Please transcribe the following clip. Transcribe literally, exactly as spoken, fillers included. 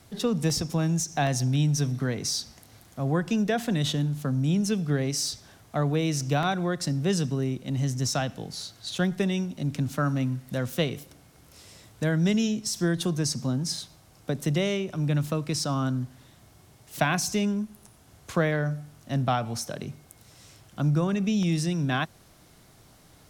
Spiritual disciplines as means of grace. A working definition for means of grace are ways God works invisibly in his disciples, strengthening and confirming their faith. There are many spiritual disciplines, but today I'm going to focus on fasting, prayer, and Bible study. I'm going to be using Matthew